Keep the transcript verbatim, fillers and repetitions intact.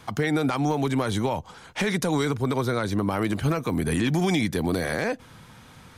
앞에 있는 나무만 보지 마시고 헬기 타고 위에서 본다고 생각하시면 마음이 좀 편할 겁니다. 일부분이기 때문에.